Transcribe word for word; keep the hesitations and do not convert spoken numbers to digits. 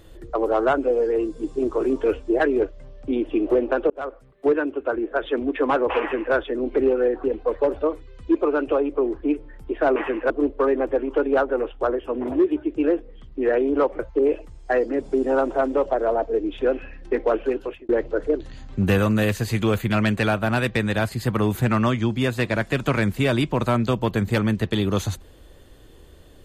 estamos hablando de veinticinco litros diarios y cincuenta en total, puedan totalizarse mucho más o concentrarse en un periodo de tiempo corto y por lo tanto ahí producir quizá los entrar por un problema territorial de los cuales son muy difíciles, y de ahí lo que A E M E T viene lanzando para la previsión de cualquier posible actuación. De dónde se sitúe finalmente la Dana dependerá si se producen o no lluvias de carácter torrencial y por tanto potencialmente peligrosas.